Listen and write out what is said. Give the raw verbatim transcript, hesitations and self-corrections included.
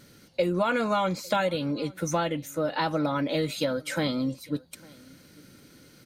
A runaround siding is provided for Avalon Airshow trains with